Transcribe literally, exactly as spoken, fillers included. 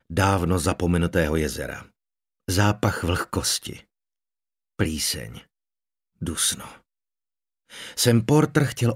dávno zapomenutého jezera. Zápach vlhkosti. Plíseň. Dusno. Sam Porter chtěl